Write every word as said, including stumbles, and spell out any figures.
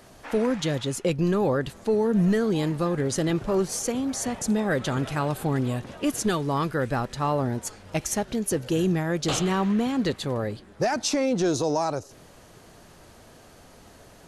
Four judges ignored four million voters and imposed same-sex marriage on California. It's no longer about tolerance. Acceptance of gay marriage is now mandatory. That changes a lot of things.